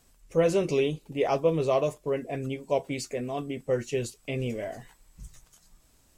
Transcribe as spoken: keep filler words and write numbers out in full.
Presently, the album is out of print and new copies cannot be purchased anywhere.